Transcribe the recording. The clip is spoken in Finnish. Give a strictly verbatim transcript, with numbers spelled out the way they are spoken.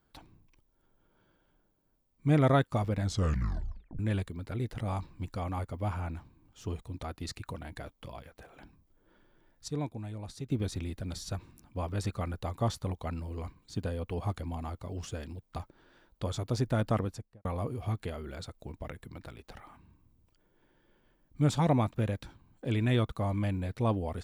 Meillä raikkaan veden neljäkymmentä litraa, mikä on aika vähän suihkun tai tiskikoneen käyttöä ajatellen. Silloin kun ei olla sitivesiliitännässä, vaan vesi kannetaan kastelukannuilla, sitä joutuu hakemaan aika usein, mutta toisaalta sitä ei tarvitse kerralla hakea yleensä kuin parikymmentä litraa. Myös harmaat vedet, eli ne, jotka on menneet lavuaarista